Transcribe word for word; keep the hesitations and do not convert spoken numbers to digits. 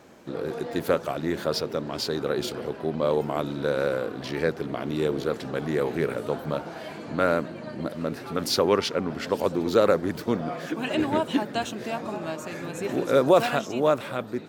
اتفاق عليه خاصة مع السيد رئيس الحكومة ومع الجهات المعنية وزارة المالية وغيرها. دونك ما ما ما, ما نتصورش انه باش نقعدوا وزارة بدون. ولانه واضحة التاش نتاعكم سيد الوزير. واضحة واضحة